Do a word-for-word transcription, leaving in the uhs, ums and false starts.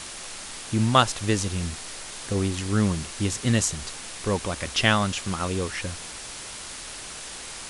You must visit him. Though he is ruined, he is innocent, broke like a challenge from Alyosha.